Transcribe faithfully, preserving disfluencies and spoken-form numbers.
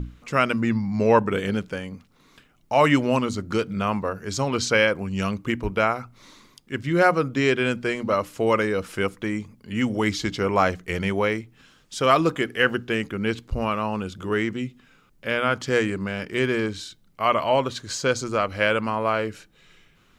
trying to be morbid or anything. All you want is a good number. It's only sad when young people die. If you haven't did anything about forty or fifty, you wasted your life anyway. So I look at everything from this point on as gravy. And I tell you, man, it is, out of all the successes I've had in my life,